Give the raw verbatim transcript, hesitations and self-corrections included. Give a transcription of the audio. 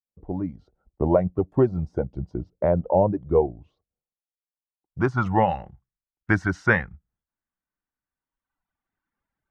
police, the length of prison sentences, and on it goes. This is wrong. This is sin.